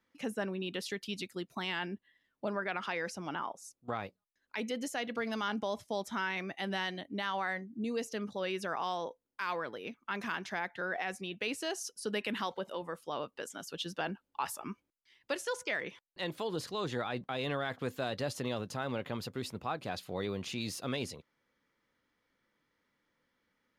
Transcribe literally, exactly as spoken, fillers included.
because then we need to strategically plan when we're going to hire someone else. Right. I did decide to bring them on both full time. And then now our newest employees are all hourly on contract or as need basis, so they can help with overflow of business, which has been awesome. But it's still scary. And full disclosure, I, I interact with uh, Destiny all the time when it comes to producing the podcast for you, and she's amazing.